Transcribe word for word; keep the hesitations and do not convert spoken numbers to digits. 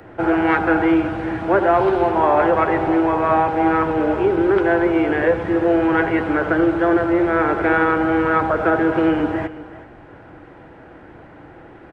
المعتدين وذروا ظاهر الإثم وباطنه إن الذين يكسبون الإثم سيجزون بما كانوا يقترفون.